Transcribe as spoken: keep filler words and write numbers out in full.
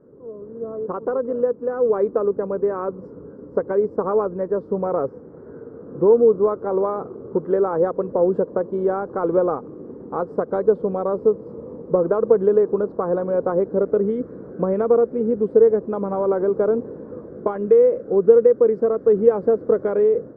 सातारा जिल्ह्यातल्या वाई तालुक्यामध्ये आज सकाळी सहा वाजण्याच्या सुमारास धोम उजवा कालवा फुटलेला आहे। आपण पाहू शकता की या कालव्याला आज सकाळच्या सुमारासच भगदाड पडलेले एकूणच पाहायला मिळत आहे। खरं तर ही महिनाभरातली ही दुसरी घटना म्हणावा लागेल, कारण पांडे ओझरडे परिसरातही अशाच प्रकारे